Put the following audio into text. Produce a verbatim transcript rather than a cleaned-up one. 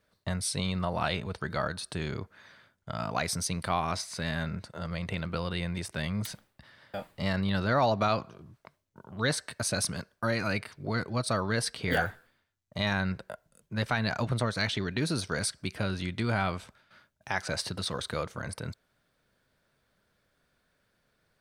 and seeing the light with regards to uh, licensing costs and uh, maintainability and these things. Yep. And, you know, they're all about risk assessment, right? Like, wh- what's our risk here? Yeah. And they find that open source actually reduces risk because you do have access to the source code, for instance.